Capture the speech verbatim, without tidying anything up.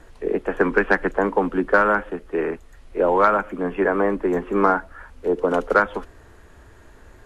estas empresas que están complicadas, este, ahogadas financieramente y encima eh, con atrasos